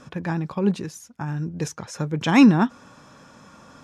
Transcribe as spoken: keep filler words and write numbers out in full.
to gynecologists and discuss her vagina,